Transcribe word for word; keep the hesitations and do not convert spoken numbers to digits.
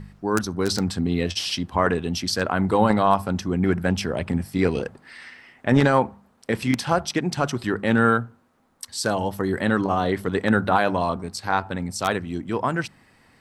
words of wisdom to me as she parted, and she said, "I'm going off into a new adventure. I can feel it." And you know, if you touch, get in touch with your inner self or your inner life or the inner dialogue that's happening inside of you, you'll understand